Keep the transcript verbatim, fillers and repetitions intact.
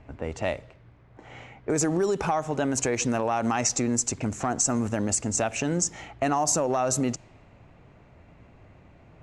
that they take. It was a really powerful demonstration that allowed my students to confront some of their misconceptions and also allows me to